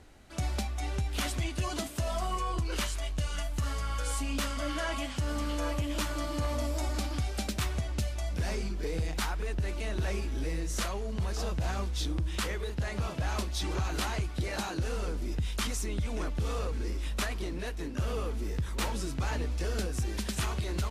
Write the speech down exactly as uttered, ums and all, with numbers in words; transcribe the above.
Kiss me through the phone. See you when I get home. Baby, I've been thinking lately so much about you, everything about you. I like it, I love it. Kissing you in public, thinking nothing of it. Roses by the dozen, talking